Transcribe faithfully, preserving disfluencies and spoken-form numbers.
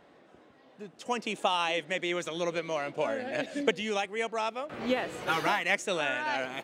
twenty-five, maybe it was a little bit more important. Right. But do you like Rio Bravo? Yes. All right, excellent. All right. All right.